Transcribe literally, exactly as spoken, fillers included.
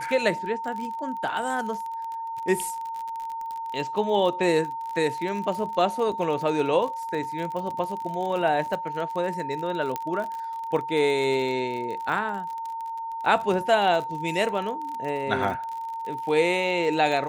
Es que la historia está bien contada. No, es, es como te, te describen paso a paso con los audiologs. Te describen paso a paso cómo la, esta persona fue descendiendo en la locura. Porque... Ah, ah pues esta, pues Minerva, ¿no? Eh, Ajá. Fue, la agarró